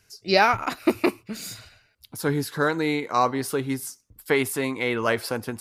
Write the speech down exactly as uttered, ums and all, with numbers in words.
Yeah. So he's currently, obviously, he's facing a life sentence